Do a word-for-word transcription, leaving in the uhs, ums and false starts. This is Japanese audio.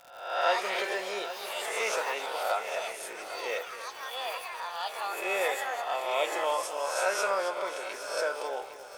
それに出演者のヘリコプターみたいなやつでで、あのあいつのその最初のよんポイントって言っちゃうと